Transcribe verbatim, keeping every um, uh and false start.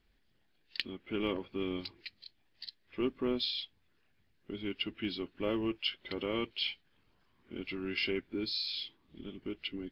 the pillar of the drill press with your two pieces of plywood cut out. You have to reshape this a little bit to make